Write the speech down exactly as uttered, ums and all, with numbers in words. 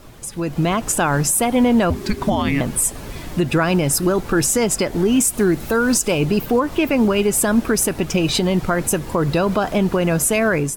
with Maxar set in a note to clients. The dryness will persist at least through Thursday before giving way to some precipitation in parts of Cordoba and Buenos Aires.